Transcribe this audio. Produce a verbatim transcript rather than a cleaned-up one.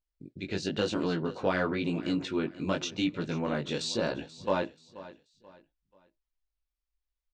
because it doesn't really require reading into it much deeper than what I just said. But